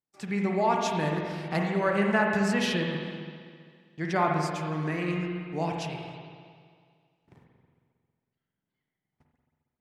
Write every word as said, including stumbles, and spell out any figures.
to be the watchman, and you are in that position, your job is to remain watching.